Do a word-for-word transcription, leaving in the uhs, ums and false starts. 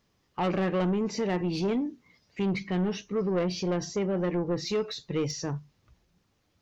El reglament serà vigent fins que no es produeixi la seva derogació expressa.